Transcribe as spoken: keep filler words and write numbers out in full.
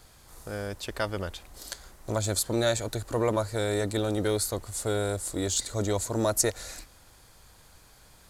ciekawy mecz. No właśnie, wspomniałeś o tych problemach Jagiellonii Białystok, w, w, jeśli chodzi o formację.